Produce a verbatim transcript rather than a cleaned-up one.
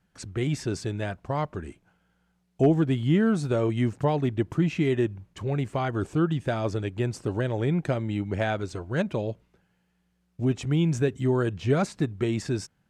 basis in that property. Over the years, though, you've probably depreciated twenty-five or thirty thousand against the rental income you have as a rental, which means that your adjusted basis